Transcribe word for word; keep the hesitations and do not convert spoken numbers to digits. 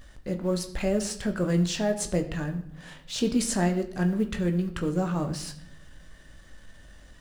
It was past her grandchild's bedtime. She decided on returning to the house.